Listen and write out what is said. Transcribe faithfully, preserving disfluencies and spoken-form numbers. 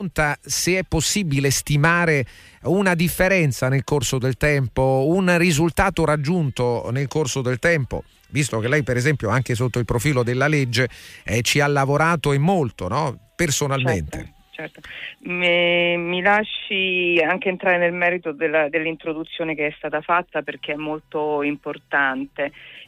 se è possibile stimare una differenza nel corso del tempo, un risultato raggiunto nel corso del tempo, visto che lei per esempio anche sotto il profilo della legge eh, ci ha lavorato e molto, no? Personalmente. Certo. Certo. Mi, mi lasci anche entrare nel merito della, dell'introduzione che è stata fatta, perché è molto importante.